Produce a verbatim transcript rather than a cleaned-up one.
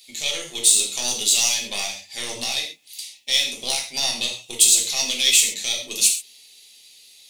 Cutter, which is a call designed by Harold Knight, and the Black Mamba, which is a combination cut with a